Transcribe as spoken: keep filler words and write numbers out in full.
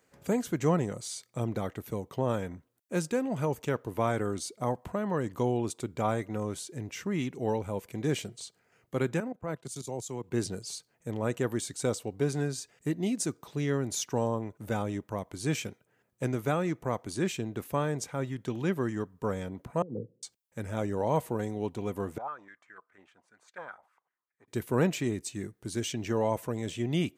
Thanks for joining us. I'm Doctor Phil Klein. As dental healthcare providers, our primary goal is to diagnose and treat oral health conditions. But a dental practice is also a business, and like every successful business, it needs a clear and strong value proposition. And the value proposition defines how you deliver your brand promise and how your offering will deliver value to your patients and staff. It differentiates you, positions your offering as unique,